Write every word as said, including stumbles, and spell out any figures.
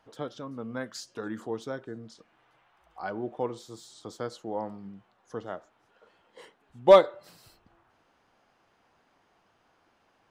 touchdown the next thirty-four seconds, I will call this a successful um first half. But